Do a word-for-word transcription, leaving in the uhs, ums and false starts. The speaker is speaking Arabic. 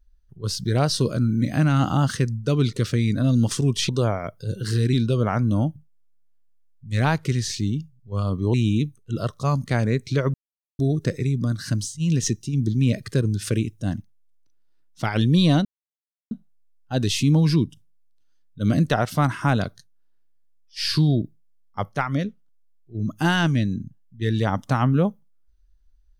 بس براسه أني أنا آخذ دبل كافيين، أنا المفروض شضع غريل دبل عنه. ميراكلسلي وبغيب الأرقام كانت لعبوا تقريبا خمسين لستين بالمية أكتر من الفريق الثاني. فعلميا هذا الشيء موجود. لما أنت عرفان حالك شو عم تعمل ومآمن باللي عم تعمله،